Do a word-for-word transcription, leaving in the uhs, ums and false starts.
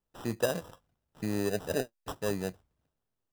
plus tard, tu intéresses